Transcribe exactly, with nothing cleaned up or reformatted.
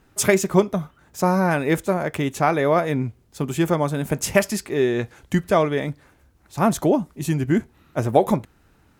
tre sekunder, så har han efter, at Keita laver en, som du siger før, også en fantastisk øh, dybdeaflevering, så har han scoret i sin debut. Altså, hvor kom